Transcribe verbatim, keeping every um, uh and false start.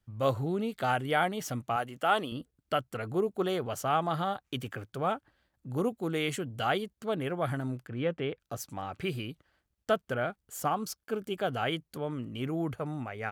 बहूनि कार्याणि सम्पादितानि तत्र गुरुकुले वसामः इति कृत्वा गुरुकुलेषु दायित्वनिर्वहणं क्रियते अस्माभिः तत्र सांस्कृतिकदायित्वं निरूढं मया